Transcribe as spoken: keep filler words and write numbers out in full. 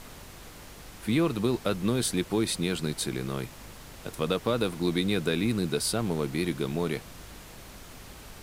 Фьорд был одной слепой снежной целиной, от водопада в глубине долины до самого берега моря.